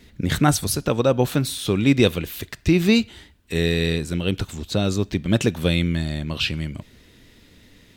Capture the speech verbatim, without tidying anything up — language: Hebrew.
נכנס ועושה את העבודה באופן סולידי, אבל אפקטיבי, זה מרים את הקבוצה הזאת באמת לגבהים מרשימים מאוד.